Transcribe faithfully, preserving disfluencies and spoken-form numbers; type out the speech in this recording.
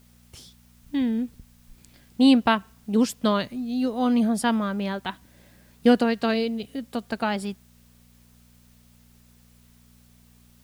Hmm. Niinpä, just noin, on ihan samaa mieltä. Joo, toi, toi, totta kai sit